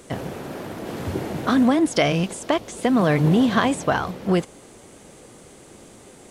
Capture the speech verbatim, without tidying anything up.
On Wednesday, expect similar knee-high swell with